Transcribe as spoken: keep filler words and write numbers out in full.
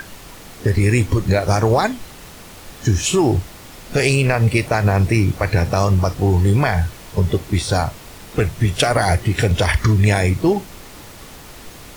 Jadi ribut nggak karuan. Justru keinginan kita nanti pada tahun empat puluh lima untuk bisa berbicara di kancah dunia itu